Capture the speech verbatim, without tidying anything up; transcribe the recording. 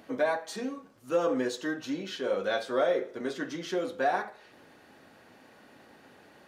Back to the Mister G Show. That's right, the Mister G Show's back.